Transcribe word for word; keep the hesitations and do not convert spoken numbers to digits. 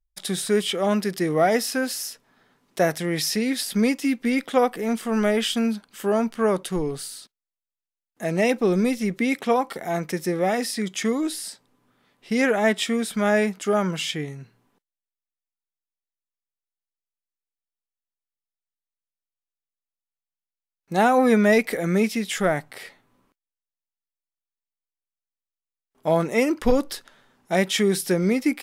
to switch on the devices that receives MIDI B-clock information from Pro Tools. Enable MIDI B-clock and the device you choose. Here I choose my drum machine. Now we make a MIDI track. On input, I choose the MIDI